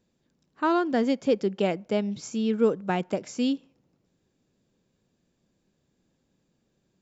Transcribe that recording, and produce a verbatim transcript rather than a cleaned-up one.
how long does it take to get Dempsey Road by taxi